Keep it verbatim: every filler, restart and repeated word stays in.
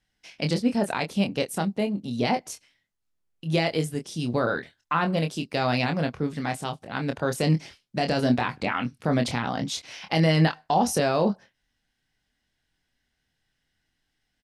And just because I can't get something yet, yet is the key word. I'm going to keep going. I'm going to prove to myself that I'm the person that doesn't back down from a challenge. And then also